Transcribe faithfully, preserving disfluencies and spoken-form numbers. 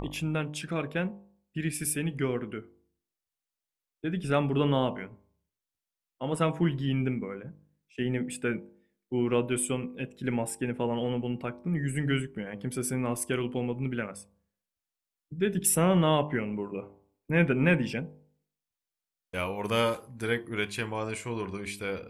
İçinden çıkarken birisi seni gördü. Dedi ki sen burada ne yapıyorsun? Ama sen full giyindin böyle. Şeyini işte bu radyasyon etkili maskeni falan onu bunu taktın, yüzün gözükmüyor. Yani kimse senin asker olup olmadığını bilemez. Dedi ki sana ne yapıyorsun burada? Ne, de, ne diyeceksin? Ya orada direkt üreteceğim bahane şu olurdu işte